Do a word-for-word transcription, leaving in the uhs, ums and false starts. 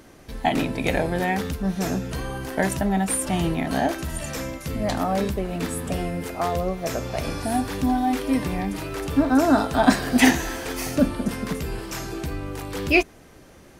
I need to get over there. Mm-hmm. First, I'm going to stain your lips. You're always leaving stains all over the place. That's more like you, dear. Uh-uh. Uh. You're